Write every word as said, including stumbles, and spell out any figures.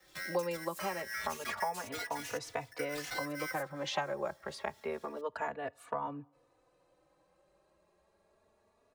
when we look at it from a trauma-informed perspective, when we look at it from a shadow work perspective, when we look at it from